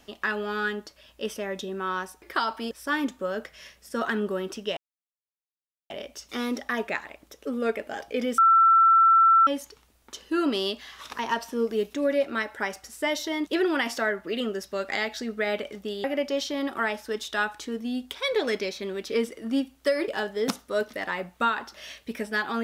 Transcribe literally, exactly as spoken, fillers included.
I want a Sarah J Maas copy signed book, so I'm going to get it. And I got it. Look at that. It is to me. I absolutely adored it. My prized possession. Even when I started reading this book, I actually read the Target edition, or I switched off to the Kindle edition, which is the third of this book that I bought, because not only